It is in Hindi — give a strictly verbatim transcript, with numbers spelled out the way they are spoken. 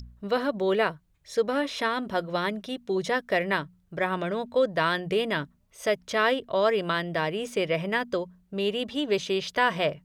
वह बोला, सुबह शाम भगवान की पूजा करना, ब्राह्मणों को दान देना, सच्चाई और ईमानदारी से रहना तो, मेरी भी विशेषता है